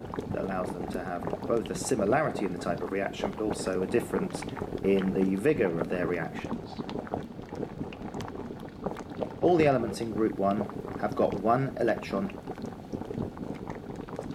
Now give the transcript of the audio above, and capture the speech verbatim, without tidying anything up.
that allows them to have both a similarity in the type of reaction, but also a difference in the vigour of their reactions. All the elements in group one have got one electron